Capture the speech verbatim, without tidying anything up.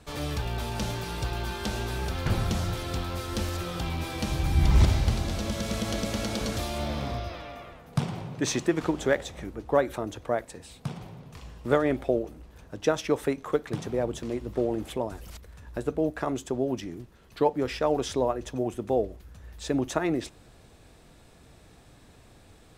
This is difficult to execute, but great fun to practice. Very important, adjust your feet quickly to be able to meet the ball in flight. As the ball comes towards you, drop your shoulder slightly towards the ball. Simultaneously,